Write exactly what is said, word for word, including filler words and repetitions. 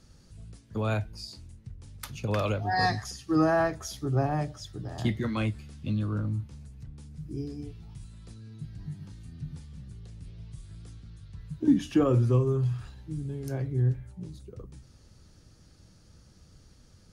Relax. Chill out, everybody. Relax, relax, relax, relax. Keep your mic in your room. Yeah. Nice job, Zelda. Even though you're not here. Nice job.